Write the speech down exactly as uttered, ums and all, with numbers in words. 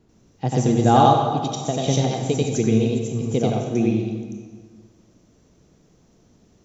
As a result, each section had six grenades instead of three.